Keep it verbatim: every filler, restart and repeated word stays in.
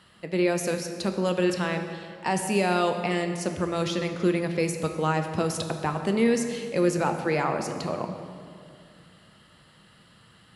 video, so it took a little bit of time. S E O and some promotion, including a Facebook Live post about the news. It was about three hours in total.